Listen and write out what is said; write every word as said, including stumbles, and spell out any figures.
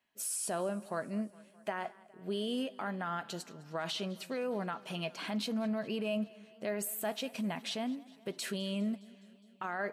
It's so important that we are not just rushing through. We're not paying attention when we're eating. There is such a connection between our